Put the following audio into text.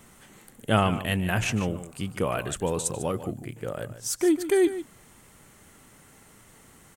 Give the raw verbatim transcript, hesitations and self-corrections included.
um, and national gig guide as well as the local gig guide. Skeet, skeet.